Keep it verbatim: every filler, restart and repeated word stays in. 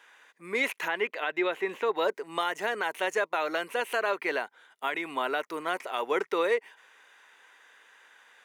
मी स्थानिक आदिवासींसोबत माझ्या नाचाच्या पावलांचा सराव केला आणि मला तो नाच आवडतोय